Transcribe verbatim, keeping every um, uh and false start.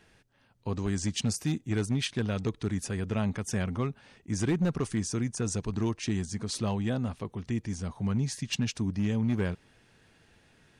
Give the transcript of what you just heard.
O dvojezičnosti je razmišljala doktorica Jadranka Cergol, izredna profesorica za področje jezikoslovja na Fakulteti za humanistične študije Univerze.